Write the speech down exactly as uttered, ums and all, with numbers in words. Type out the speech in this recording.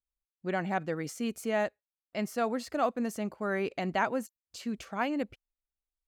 We don't have the receipts yet. And so we're just going to open this inquiry. And that was to try and appeal